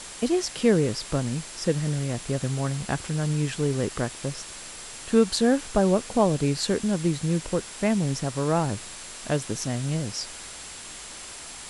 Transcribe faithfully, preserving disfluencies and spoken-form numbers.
"It is curious, Bunny," said Henriette the other morning, after an unusually late breakfast, "to observe by what qualities certain of these Newport families have arrived, as the saying is."